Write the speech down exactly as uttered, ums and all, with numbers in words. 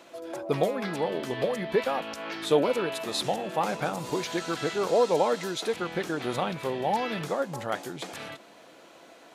The more you roll, the more you pick up. So whether it's the small five pound push sticker picker or the larger sticker picker designed for lawn and garden tractors,